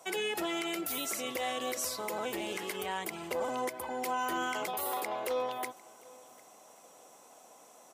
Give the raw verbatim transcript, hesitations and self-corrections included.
Neman jisilar soyayya ne kuwa.